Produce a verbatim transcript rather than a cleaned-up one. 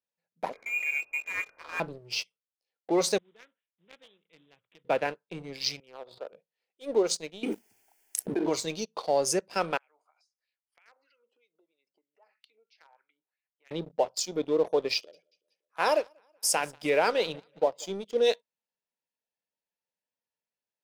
قبل میشه. گرسنه بودن نه به این علت که بدن انرژی نیاز داره. این گرسنگی به گرسنگی کاذب هم معروف است. فردی رو میتونید ببینید که ده کیلو چربی یعنی باتری به دور خودش داره. هر صد گرم این باتری میتونه